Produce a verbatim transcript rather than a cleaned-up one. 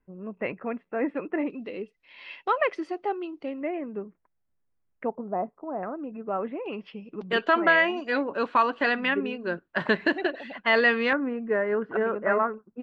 Não tem condições de um trem desse. Ô, Alex, você tá me entendendo? Que eu converso com ela, amiga, igual gente. Eu Eu também, eu, eu falo que ela é minha amiga. Ela é minha amiga. Eu, eu, amiga, ela me